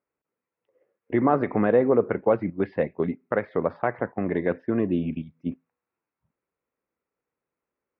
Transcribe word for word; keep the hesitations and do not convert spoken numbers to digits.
Rimase come regola per quasi due secoli presso la Sacra Congregazione dei Riti.